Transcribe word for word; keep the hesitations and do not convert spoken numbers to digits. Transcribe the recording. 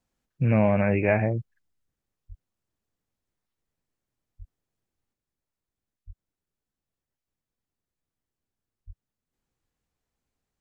No, no digas eso.